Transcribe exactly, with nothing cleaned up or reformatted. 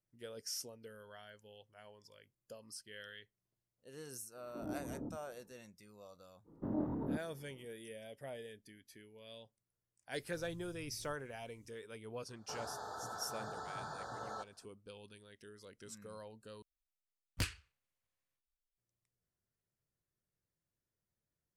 You get like Slender Arrival. That one's like dumb scary. It is. Uh, I I thought it didn't do well though. I don't think. It, yeah, it probably didn't do too well. I because I knew they started adding to, like it wasn't just the Slender Man. Like when you went into a building, like there was like this mm. girl go.